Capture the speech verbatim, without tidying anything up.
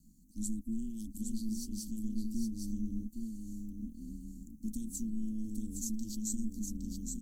Je vais courir, après je, je serai de retour, euh, peut-être sur, euh, sur Kinshasa, sur Kinshasa.